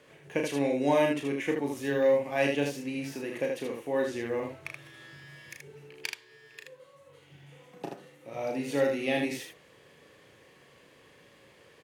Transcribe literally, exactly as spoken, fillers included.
Cuts from a one to a triple zero. I adjusted these so they cut to a four zero. Uh, these are the Andes